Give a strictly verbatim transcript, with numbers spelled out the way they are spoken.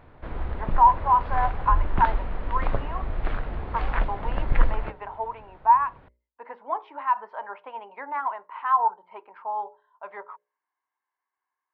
your thought process. I'm excited to free you from some beliefs that maybe have been holding you back. Because once you have this understanding, you're now empowered to take control of your career.